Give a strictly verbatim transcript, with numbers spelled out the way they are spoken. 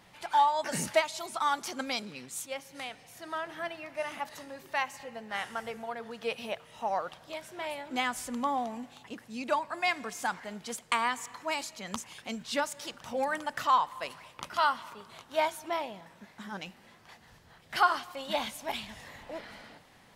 All the specials onto the menus. Yes, ma'am. Simone, honey, you're going to have to move faster than that. Monday morning, we get hit hard. Yes, ma'am. Now, Simone, if you don't remember something, just ask questions and just keep pouring the coffee. Coffee. Yes, ma'am. Honey. Coffee. Yes, ma'am.